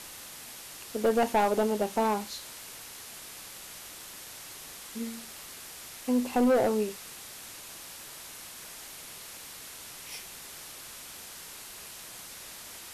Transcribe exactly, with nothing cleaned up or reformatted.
وده دفع وده ما دفعش. كانت حلوة قوي.